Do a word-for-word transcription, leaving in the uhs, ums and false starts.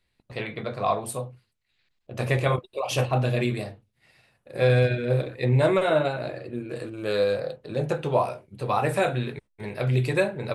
كان بيجيب لك العروسه. انت كده كده ما بتروحش لحد غريب يعني. آه انما ال- ال- اللي انت بتبقى بتبقى عارفها بال- من قبل كده، من